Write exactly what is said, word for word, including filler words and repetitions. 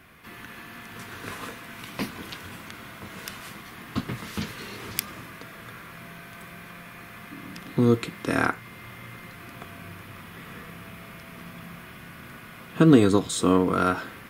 Look at that. Henley is also uh,